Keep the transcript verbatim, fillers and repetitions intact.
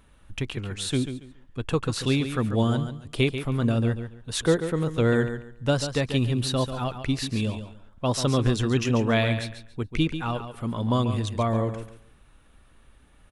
particular suit, but took a sleeve from one, a cape from another, a skirt from a third, thus decking himself out piecemeal, while some of his original rags would peep out from among his borrowed